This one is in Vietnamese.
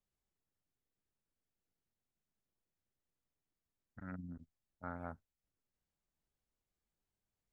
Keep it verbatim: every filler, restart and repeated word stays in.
Ừ. À,